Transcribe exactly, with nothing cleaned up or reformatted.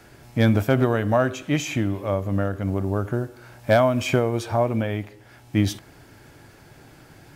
In the February-March issue of American Woodworker, Alan shows how to make these